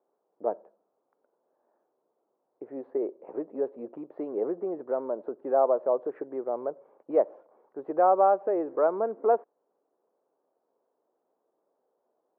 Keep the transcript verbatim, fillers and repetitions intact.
But if you say, every, you keep saying everything is Brahman, so Chidabhasa also should be Brahman. Yes. So Chidabhasa is Brahman plus